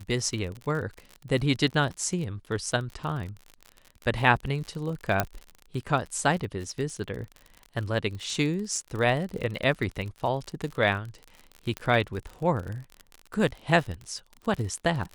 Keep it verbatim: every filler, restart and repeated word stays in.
busy at work that he did not see him for some time, but happening to look up, he caught sight of his visitor, and letting shoes, thread, and everything fall to the ground, he cried with horror, "Good heavens, what is that?"